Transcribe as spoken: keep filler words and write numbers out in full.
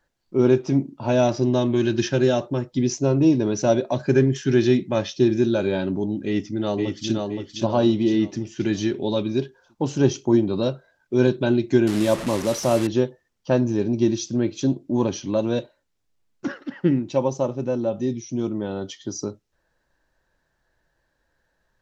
Öğretim hayatından böyle dışarıya atmak gibisinden değil de mesela bir akademik sürece başlayabilirler yani bunun eğitimini almak Eğitimini için almak için daha iyi bir eğitim süreci olabilir. O süreç boyunda da öğretmenlik görevini yapmazlar. Sadece kendilerini geliştirmek için uğraşırlar ve çaba sarf ederler diye düşünüyorum yani açıkçası.